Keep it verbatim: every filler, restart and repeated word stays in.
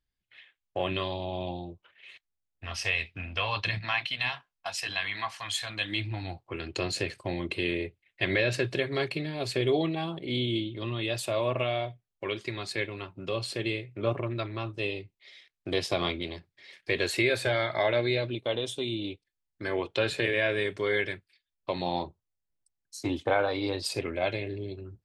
O no, no sé, dos o tres máquinas hacen la misma función del mismo músculo. Entonces, como que en vez de hacer tres máquinas, hacer una y uno ya se ahorra, por último, hacer unas dos series, dos rondas más de, de esa máquina. Pero sí, o sea, ahora voy a aplicar eso y me gustó esa idea de poder como filtrar ahí el celular,